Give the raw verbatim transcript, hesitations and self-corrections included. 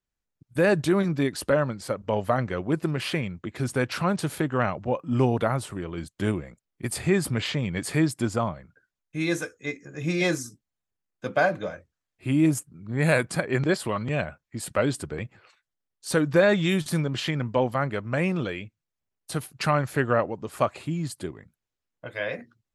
they're doing the experiments at Bolvanga with the machine because they're trying to figure out what Lord Asriel is doing. It's his machine. It's his design. He is he is the bad guy. He is, yeah, in this one, yeah, he's supposed to be. So they're using the machine in Bolvanga mainly to f try and figure out what the fuck he's doing. Okay.